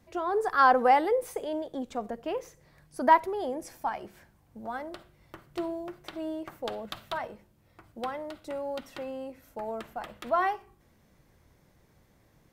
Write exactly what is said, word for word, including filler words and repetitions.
Electrons are valence in each of the case. So that means five. one, two, three, four, five. one, two, three, four, five. Why?